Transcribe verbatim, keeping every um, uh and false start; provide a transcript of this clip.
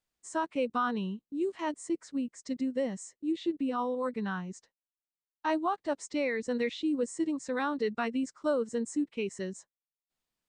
Sakebani, you've had six weeks to do this, you should be all organized. I walked upstairs and there she was sitting surrounded by these clothes and suitcases.